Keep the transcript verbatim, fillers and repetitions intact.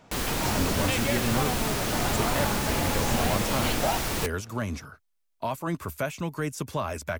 And the ones you get in early, so everything goes well on time. There's Grainger, offering professional-grade supplies backed